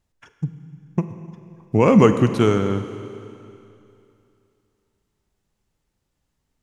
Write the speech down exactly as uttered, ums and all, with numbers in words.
Ouais, bah écoute, euh,